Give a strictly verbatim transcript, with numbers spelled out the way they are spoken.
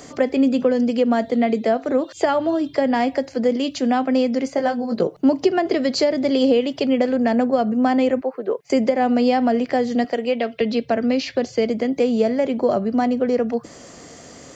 ಪ್ರತಿನಿಧಿಗಳೊಂದಿಗೆ ಮಾತನಾಡಿದ ಅವರು, ಸಾಮೂಹಿಕ ನಾಯಕತ್ವದಲ್ಲಿ ಚುನಾವಣೆ ಎದುರಿಸಲಾಗುವುದು. ಮುಖ್ಯಮಂತ್ರಿ ವಿಚಾರದಲ್ಲಿ ಹೇಳಿಕೆ ನೀಡಲು ನನಗೂ ಅಭಿಮಾನ ಇರಬಹುದು. ಸಿದ್ದರಾಮಯ್ಯ, ಮಲ್ಲಿಕಾರ್ಜುನ ಖರ್ಗೆ, ಡಾ ಜಿ ಪರಮೇಶ್ವರ್ ಸೇರಿದಂತೆ ಎಲ್ಲರಿಗೂ ಅಭಿಮಾನಿಗಳು ಇರಬಹುದು.